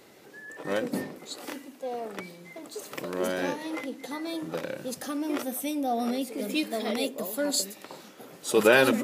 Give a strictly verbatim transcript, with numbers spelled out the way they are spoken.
Right? Just keep it there. Just right. He's coming. There. He's coming with the thing that will make the, that will make the first. So then.